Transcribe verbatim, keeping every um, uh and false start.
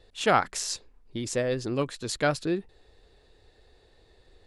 "Shucks," he says and looks disgusted.